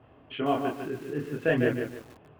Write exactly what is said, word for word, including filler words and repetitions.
Shemov, it's, it's, it's the same.